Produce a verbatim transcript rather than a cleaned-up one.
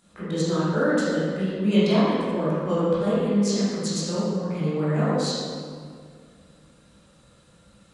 It does not hurt to be readapted for a photoplay in San Francisco or anywhere else.